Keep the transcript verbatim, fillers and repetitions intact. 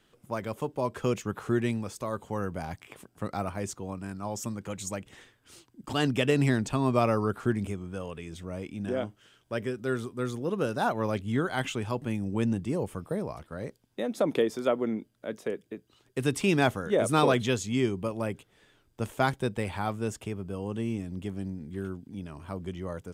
like a football coach recruiting the star quarterback from out of high school, and then all of a sudden the coach is like, Glenn, get in here and tell him about our recruiting capabilities, right? You know, yeah. like there's there's a little bit of that where like you're actually helping win the deal for Greylock, right? Yeah, in some cases, I wouldn't. I'd say it. it it's a team effort. Yeah, it's not like just you, but like the fact that they have this capability and given your, you know, how good you are at this